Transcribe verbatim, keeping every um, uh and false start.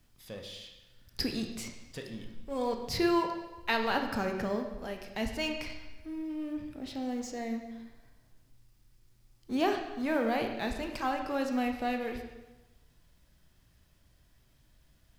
fish. To eat. To eat. Well, too allegorical. Like, I think, mm, what shall I say? Yeah, you're right. I think calico is my favorite